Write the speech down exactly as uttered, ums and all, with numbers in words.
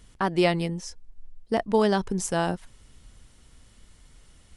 Add the onions. Let boil up and serve.